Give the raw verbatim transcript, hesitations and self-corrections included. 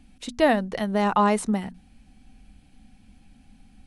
She turned and their eyes met.